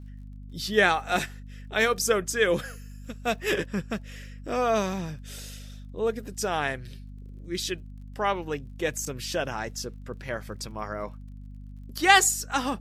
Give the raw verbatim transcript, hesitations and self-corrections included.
Yeah, uh, I hope so too. uh, look at the time. We should probably get some shut-eye to prepare for tomorrow. Yes! Oh,